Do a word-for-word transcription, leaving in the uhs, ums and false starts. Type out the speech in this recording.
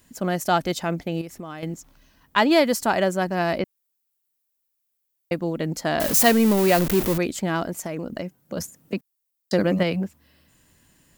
It's when I started championing Youth Minds. And yeah, it just started as like a into so many more young people reaching out and saying that they was big similar things.